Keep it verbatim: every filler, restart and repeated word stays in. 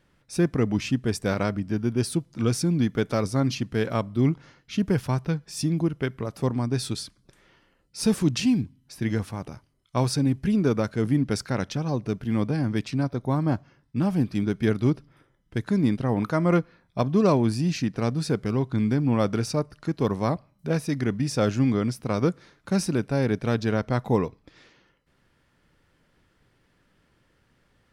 Se prăbuși peste arabii de dedesubt, lăsându-i pe Tarzan și pe Abdul și pe fată singuri pe platforma de sus. "Să fugim!" strigă fata. "Au să ne prindă dacă vin pe scara cealaltă prin odaia învecinată cu a mea. N-avem timp de pierdut." Pe când intrau în cameră, Abdul auzi și traduse pe loc îndemnul adresat câtorva de a se grăbi să ajungă în stradă ca să le taie retragerea pe acolo.